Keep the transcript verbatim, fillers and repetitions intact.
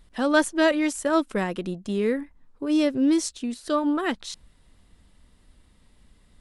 Tell us about yourself, Raggedy dear. We have missed you so much.